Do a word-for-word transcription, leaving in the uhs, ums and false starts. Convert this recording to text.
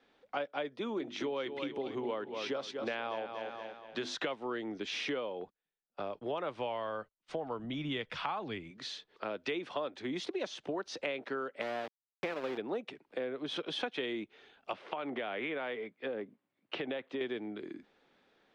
I, I do enjoy people who are just now discovering the show. Uh, one of our former media colleagues, uh, Dave Hunt, who used to be a sports anchor at Channel eight in Lincoln, and it was such a, a fun guy. He and I uh, connected and